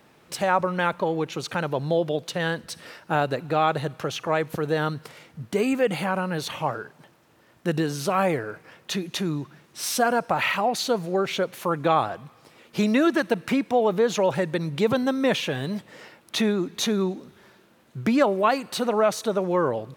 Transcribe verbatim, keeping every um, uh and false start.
tabernacle, which was kind of a mobile tent uh, that God had prescribed for them. David had on his heart the desire to, to set up a house of worship for God. He knew that the people of Israel had been given the mission to, to be a light to the rest of the world,